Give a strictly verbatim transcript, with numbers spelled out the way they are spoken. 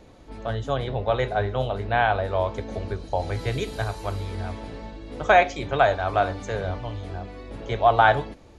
ตอนนี้ช่วงนี้ผมก็เล่นอารีนงอารีนาอะไรรอเก็บของเก็บของไปเทนนิสนะครับวันนี้นะครับไม่ค่อยแอคทีฟเท่าไหร่นะครับลาเลนเจอร์ครับตรงนี้นะครับเกมออนไลน์ทุก